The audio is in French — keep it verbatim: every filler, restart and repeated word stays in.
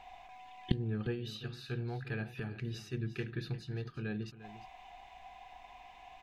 Ils ne réussirent seulement qu'à la faire glisser de quelques centimètres la lessive.